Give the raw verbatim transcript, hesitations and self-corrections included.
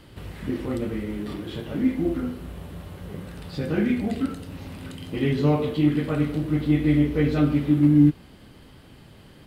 Des fois, il y avait sept à huit couples. sept à huit couples. Et les autres qui n'étaient pas des couples, qui étaient les paysans qui étaient venus